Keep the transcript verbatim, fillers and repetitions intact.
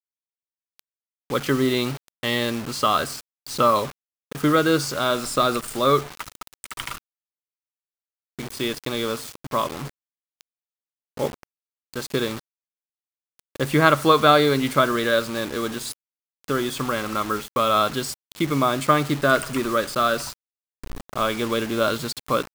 what you're reading, and the size. So if we read this as the size of float, you can see it's going to give us a problem. Oh, just kidding. If you had a float value and you try to read it as an int, it would just throw you some random numbers. But uh, just keep in mind, try and keep that to be the right size. Uh, a good way to do that is just to put